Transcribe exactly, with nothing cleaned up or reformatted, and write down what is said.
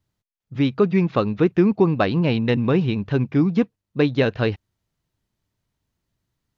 Vì có duyên phận với tướng quân bảy ngày nên mới hiện thân cứu giúp, bây giờ thời